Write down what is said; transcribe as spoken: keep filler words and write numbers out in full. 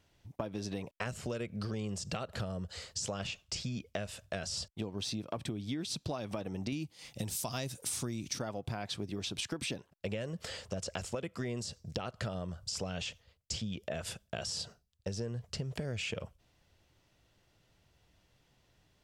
by visiting athleticgreens.com slash TFS. You'll receive up to a year's supply of vitamin D and five free travel packs with your subscription. Again, that's athleticgreens.com slash TFS, as in Tim Ferriss Show.